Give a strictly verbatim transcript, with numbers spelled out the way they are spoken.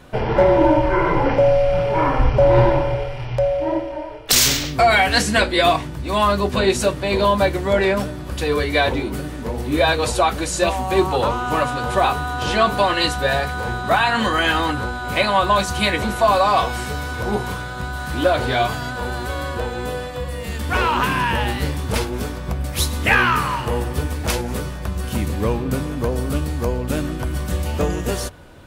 Alright, listen up, y'all. You wanna go play yourself big on Mega Rodeo? I'll tell you what you gotta do. You gotta go stalk yourself a big boy running from the crop. Jump on his back, ride him around, hang on as long as you can. If you fall off, whew, good luck, y'all. Keep rolling, rolling, rolling.